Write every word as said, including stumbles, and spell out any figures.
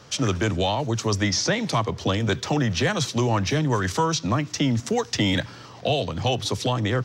of the Bidwell, which was the same type of plane that Tony Jannus flew on January first, nineteen fourteen, all in hopes of flying the aircraft.